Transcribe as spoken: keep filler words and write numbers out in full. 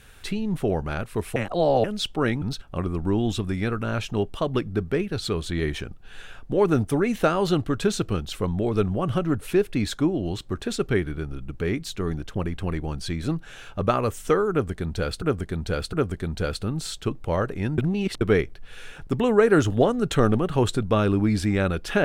team format for fall and springs under the rules of the International Public Debate Association. More than three thousand participants from more than one hundred fifty schools participated in the debates during the twenty twenty-one season. About a third of the contestant of the contestant of the contestants took part in the debate. The Blue Raiders won the tournament hosted by Louisiana Tech.